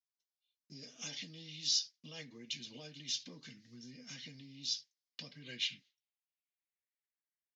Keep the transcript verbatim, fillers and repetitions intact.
The Acehnese language is widely spoken with the Acehnese population.